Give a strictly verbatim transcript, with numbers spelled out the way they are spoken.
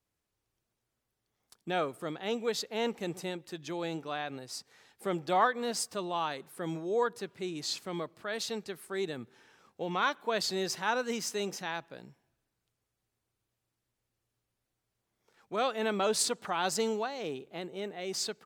No, from anguish and contempt to joy and gladness, from darkness to light, from war to peace, from oppression to freedom. Well, my question is, how do these things happen? Well, in a most surprising way and in a surprising